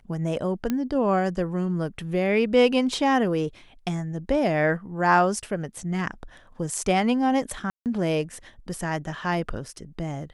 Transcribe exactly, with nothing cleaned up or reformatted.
When they opened the door, the room looked very big and shadowy, and the bear, roused from its nap, was standing on its hind legs beside the high-posted bed.